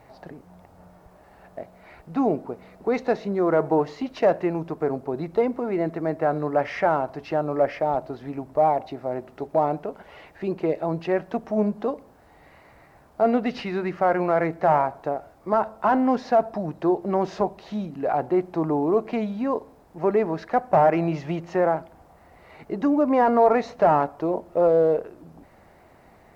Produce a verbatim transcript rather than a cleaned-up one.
Eh. Dunque, questa signora Bossi ci ha tenuto per un po' di tempo, evidentemente hanno lasciato, ci hanno lasciato svilupparci, fare tutto quanto, finché a un certo punto hanno deciso di fare una retata, ma hanno saputo, non so chi ha detto loro, che io volevo scappare in Svizzera. E dunque mi hanno arrestato, eh,